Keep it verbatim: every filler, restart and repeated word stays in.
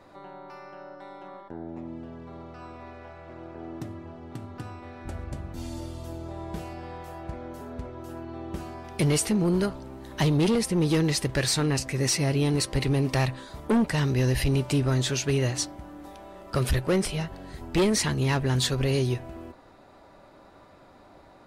En este mundo hay miles de millones de personas que desearían experimentar un cambio definitivo en sus vidas. Con frecuencia piensan y hablan sobre ello.